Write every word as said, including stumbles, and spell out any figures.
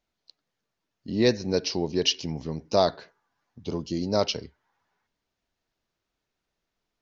Jedne człowieczki mówią tak, drugie inaczej.